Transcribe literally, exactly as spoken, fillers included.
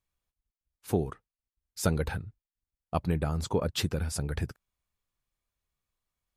four, संगठन, अपने dance को अच्छी तरह संगठित